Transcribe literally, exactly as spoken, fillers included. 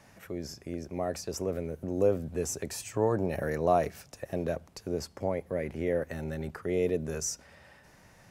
Who's, he's, Mark's just living the, lived this extraordinary life to end up to this point right here, and then he created this